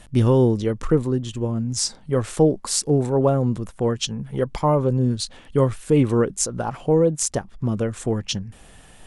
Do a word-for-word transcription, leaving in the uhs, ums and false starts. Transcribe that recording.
Behold your privileged ones, your folks overwhelmed with fortune, your parvenus, your favourites of that horrid stepmother Fortune.